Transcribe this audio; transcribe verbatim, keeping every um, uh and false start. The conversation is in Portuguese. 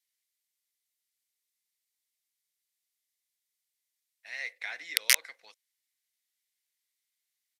É, carioca, pô.